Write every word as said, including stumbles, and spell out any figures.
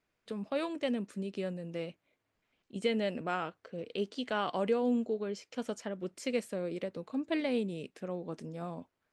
좀 허용되는 분위기였는데 이제는 막 그 "애기가 어려운 곡을 시켜서 잘 못 치겠어요." 이래도 컴플레인이 들어오거든요.